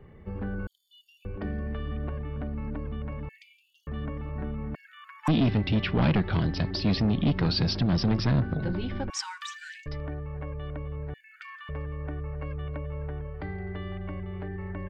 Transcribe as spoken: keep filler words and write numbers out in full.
We even teach wider concepts using the ecosystem as an example. The leaf absorbs light.